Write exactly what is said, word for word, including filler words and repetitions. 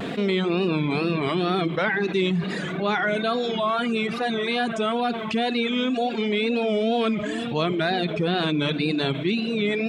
من بعده وعلى الله فليتوكل المؤمنون وما كان لنبي